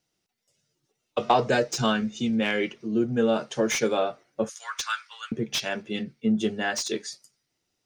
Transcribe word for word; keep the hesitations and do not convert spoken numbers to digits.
About that time he married Lyudmila Torsheva, a four-time Olympic champion in gymnastics.